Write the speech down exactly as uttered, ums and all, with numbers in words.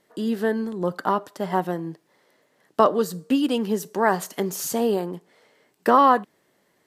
even look up to heaven, but was beating his breast and saying, God,